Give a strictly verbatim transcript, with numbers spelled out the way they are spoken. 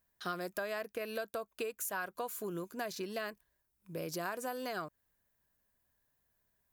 हांवें तयार केल्लो तो केक सारको फुलूंक नाशिल्ल्यान बेजार जाल्लें हांव.